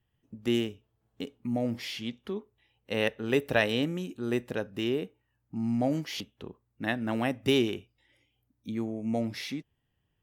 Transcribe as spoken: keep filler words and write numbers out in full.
D, Monchito. É letra M, letra D, Monchito, né? Não é D. E o Monchito